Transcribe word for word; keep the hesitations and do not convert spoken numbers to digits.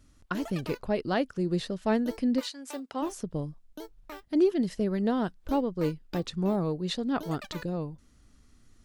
I think it quite likely we shall find the conditions impossible. And even if they were not, probably by tomorrow we shall not want to go.